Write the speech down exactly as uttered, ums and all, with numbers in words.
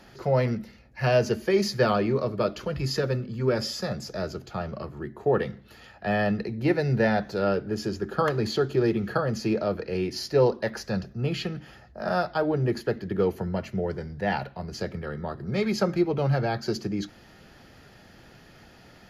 Coin has a face value of about twenty-seven U S cents as of time of recording. And given that uh, this is the currently circulating currency of a still extant nation, uh, I wouldn't expect it to go for much more than that on the secondary market. Maybe some people don't have access to these